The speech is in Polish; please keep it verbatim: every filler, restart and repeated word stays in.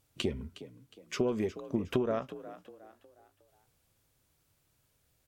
Człowiek, kultura